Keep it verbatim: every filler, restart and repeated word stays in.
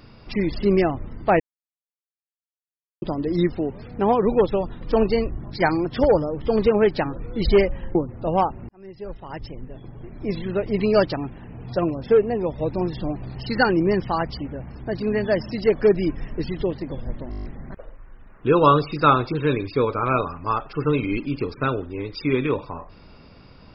去寺庙拜传的衣服，然后如果说中间讲错了，中间会讲一些文的话，他们是要罚钱的，意思就是说一定要讲中文，所以那个活动是从西藏里面发起的。那今天在世界各地也去做这个活动。流亡西藏精神领袖达赖喇嘛出生于一九三五年七月六号。